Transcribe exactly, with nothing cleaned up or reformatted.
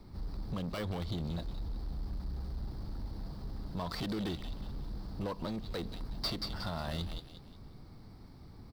เหมือนไปหัวหินน่ะหมอคิดดูดิรถมันติดชิบหาย